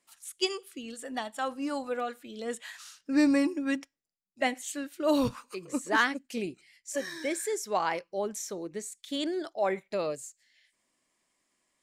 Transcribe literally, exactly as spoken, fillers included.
skin feels, and that's how we overall feel as women with menstrual flow. Exactly. So this is why also the skin alters